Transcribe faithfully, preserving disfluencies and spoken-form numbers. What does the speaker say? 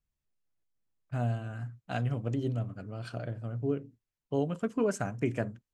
อ่าอันนี้ผมก็ได้ยินมาเหมือนกันว่าเขาเออเขาไม่พูดโอ้ไม่ค่อยพูดภาษาอังกฤษกัน